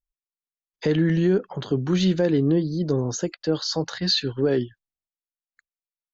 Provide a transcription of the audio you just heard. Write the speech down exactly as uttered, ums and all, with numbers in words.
Elle eut lieu entre Bougival et Neuilly dans un secteur centré sur Rueil.